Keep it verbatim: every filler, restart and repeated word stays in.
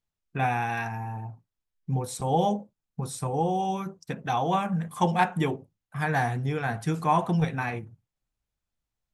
là một số một số trận đấu á, không áp dụng hay là như là chưa có công nghệ này.